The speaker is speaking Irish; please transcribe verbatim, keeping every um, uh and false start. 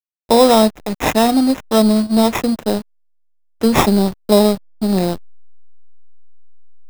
óráid ag seanna na sranna náisiúnta dúsanna lá na nGaeltacht.